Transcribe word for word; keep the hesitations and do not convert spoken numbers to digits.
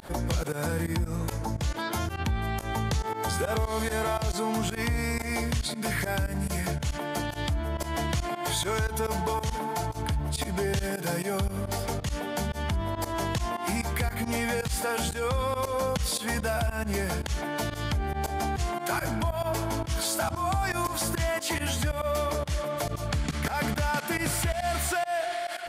подарил. Здоровье, разум, жизнь, дыхание, все это Бог тебе дает. И как невеста ждет свидание, так Бог с тобою встречи ждет. Когда ты сердце